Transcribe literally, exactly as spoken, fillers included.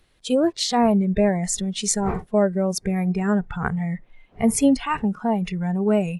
She looked shy and embarrassed when she saw the four girls bearing down upon her, and seemed half inclined to run away.